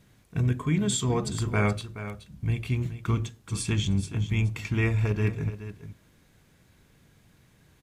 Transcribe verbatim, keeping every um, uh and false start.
And the Queen of Swords is about making good decisions and being clear-headed and